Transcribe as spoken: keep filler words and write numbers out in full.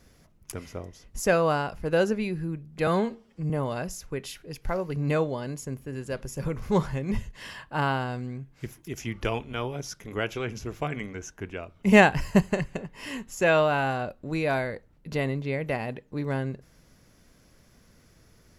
themselves. So uh, for those of you who don't know us, which is probably no one since this is episode one. Um, if if you don't know us, congratulations for finding this. Good job. Yeah. So uh, we are Jen and Jared Dad. We run